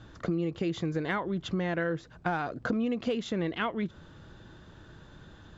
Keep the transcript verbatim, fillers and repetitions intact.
communications and outreach matters, uh, communication and outreach